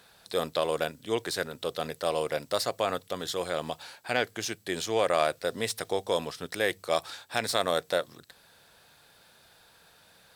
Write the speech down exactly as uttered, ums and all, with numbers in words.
talouden, julkisen totani, talouden tasapainottamisohjelma. Häneltä kysyttiin suoraan, että mistä kokoomus nyt leikkaa. Hän sanoi, että